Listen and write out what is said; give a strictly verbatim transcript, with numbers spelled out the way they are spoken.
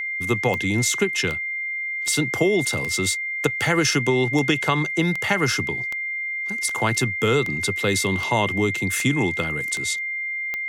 of the body in Scripture. Saint Paul tells us the perishable will become imperishable. That's quite a burden to place on hard-working funeral directors.